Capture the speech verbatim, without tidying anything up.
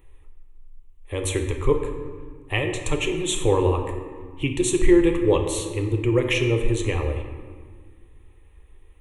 answered the cook, and touching his forelock, he disappeared at once in the direction of his galley.